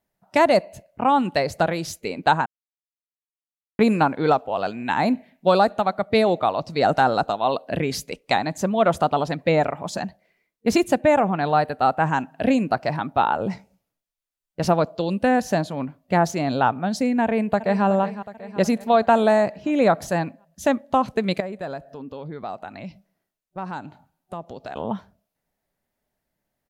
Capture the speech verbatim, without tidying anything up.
kädet ranteista ristiin tähän rinnan yläpuolelle näin. Voi laittaa vaikka peukalot vielä tällä tavalla ristikkäin, että se muodostaa tällaisen perhosen. Ja sitten se perhonen laitetaan tähän rintakehän päälle. Ja sä voit tuntea sen sun käsien lämmön siinä rintakehällä. Ja sitten voi tälleen hiljakseen, se tahti, mikä itselle tuntuu hyvältä, niin vähän taputella.